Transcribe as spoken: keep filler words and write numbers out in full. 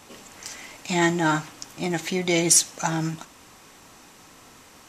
And uh, in a few days, um,